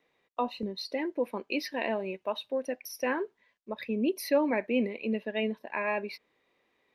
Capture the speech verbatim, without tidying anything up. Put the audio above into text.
Als je een stempel van Israël in je paspoort hebt staan, mag je niet zomaar binnen in de Verenigde Arabische